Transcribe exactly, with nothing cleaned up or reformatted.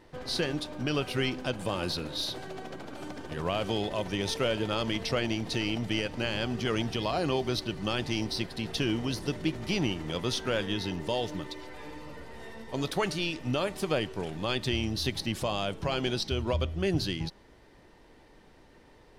sent military advisors. The arrival of the Australian Army training team Vietnam during July and August of nineteen sixty-two was the beginning of Australia's involvement. On the twenty-ninth of April nineteen sixty-five, Prime Minister Robert Menzies